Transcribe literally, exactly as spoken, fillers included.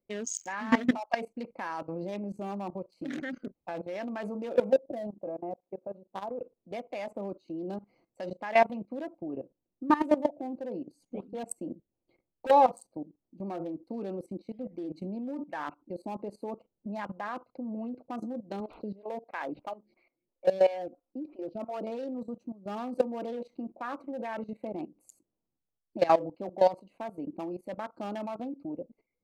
Eu Ah, sei. então tá explicado, gêmeos ama a rotina, tá vendo? Mas o meu eu vou contra, né, porque sagitário detesta rotina, sagitário é aventura pura. Mas eu vou contra isso, porque Sim. assim, gosto de uma aventura no sentido de de me mudar, eu sou uma pessoa que me adapto muito com as mudanças de locais, então, eh, enfim, eu já morei nos últimos anos, eu morei acho que em quatro lugares diferentes. É algo que eu gosto de fazer, então isso é bacana, é uma aventura.